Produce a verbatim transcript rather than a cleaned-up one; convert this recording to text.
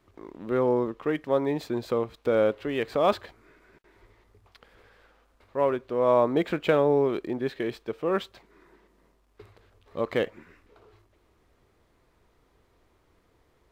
we'll create one instance of the three x ask, route it to a mixer channel, in this case the first. Okay.